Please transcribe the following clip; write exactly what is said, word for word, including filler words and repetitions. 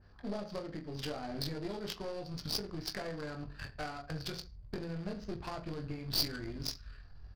lots of other people's drives. You know, The Elder Scrolls, and specifically Skyrim, uh, has just been an immensely popular game series.